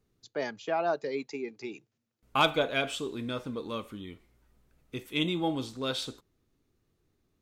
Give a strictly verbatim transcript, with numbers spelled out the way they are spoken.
spam. Shout out to A T and T. I've got absolutely nothing but love for you. If anyone was less